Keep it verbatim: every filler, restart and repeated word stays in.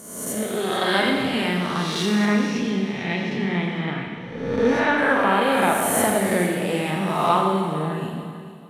eleven p.m. on June nineteenth, nineteen ninety-nine. Remember about seven thirty a.m. the following morning.